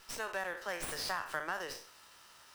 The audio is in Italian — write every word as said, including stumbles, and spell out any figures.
There's no better place to shop for Mother's